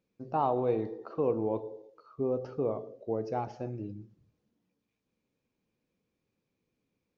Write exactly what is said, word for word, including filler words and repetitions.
大卫克罗科特国家森林。